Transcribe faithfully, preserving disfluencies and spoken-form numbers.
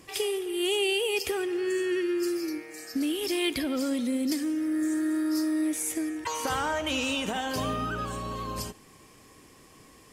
की धुन मेरे ढोल ना सुन। सानी धा